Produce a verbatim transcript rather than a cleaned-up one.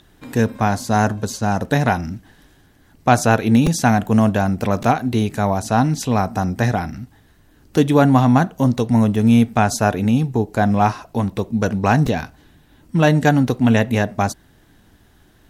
ke Pasar Besar Tehran. Pasar ini sangat kuno dan terletak di kawasan selatan Tehran. Tujuan Muhammad untuk mengunjungi pasar ini bukanlah untuk berbelanja, melainkan untuk melihat-lihat pasar.